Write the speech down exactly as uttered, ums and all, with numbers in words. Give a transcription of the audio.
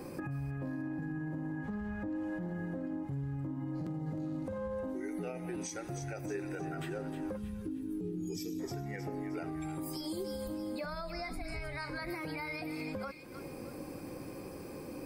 Yo estaba pensando qué hacer de Navidad. Vosotros teníais un plan. Sí, yo voy a celebrar las Navidades.